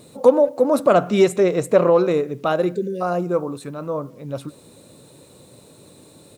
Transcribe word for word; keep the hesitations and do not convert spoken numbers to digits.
¿Cómo, cómo es para ti este, este rol de, de padre y cómo ha ido evolucionando en las últimas?